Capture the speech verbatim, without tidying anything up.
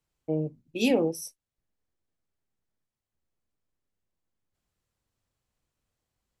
BIOS?